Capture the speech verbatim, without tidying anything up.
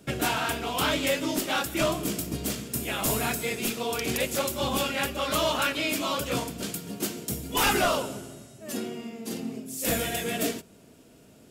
No hay educación, y ahora que digo y le echo cojones a todos los ánimos yo. ¡Pueblo! Se ve de ver.